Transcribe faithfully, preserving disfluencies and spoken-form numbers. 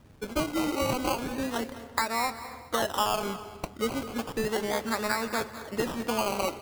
This is not really like at all, but um, this is the student one time, and I was like, this is the one I'm like,